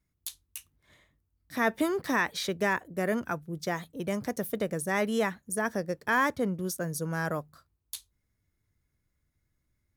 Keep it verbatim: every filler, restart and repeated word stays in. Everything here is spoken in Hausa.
Kafin ka shiga garin Abuja, idan ka tafi daga Zaria, za ka ga ƙaton Dutsen Zuma Rock.